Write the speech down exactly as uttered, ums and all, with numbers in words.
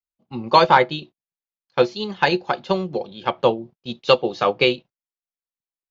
唔該快啲，頭先喺葵涌和宜合道跌咗部手機